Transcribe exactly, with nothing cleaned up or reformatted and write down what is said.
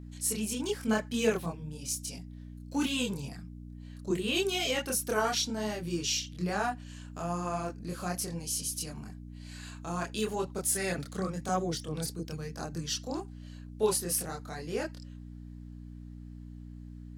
Среди них на первом месте курение. Курение – это страшная вещь для э, дыхательной системы. Э, и вот пациент, кроме того, что он испытывает одышку, после сорока лет